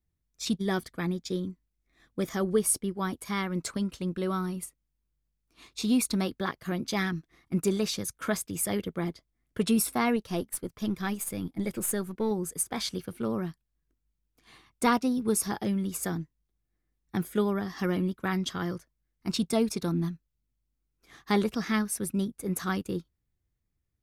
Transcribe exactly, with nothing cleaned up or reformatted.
She loved Granny Jean, with her wispy white hair and twinkling blue eyes. She used to make blackcurrant jam and delicious crusty soda bread, produce fairy cakes with pink icing and little silver balls, especially for Flora. Daddy was her only son, and Flora her only grandchild, and she doted on them. Her little house was neat and tidy.